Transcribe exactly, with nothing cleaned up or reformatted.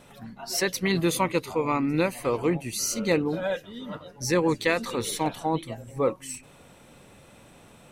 sept mille deux cent quatre-vingt-neuf rue du Cigaloun, zéro quatre, cent trente Volx